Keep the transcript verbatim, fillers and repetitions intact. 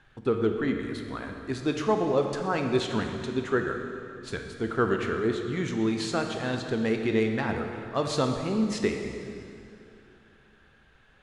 of the previous plan is the trouble of tying the string to the trigger, since the curvature is usually such as to make it a matter of some painstaking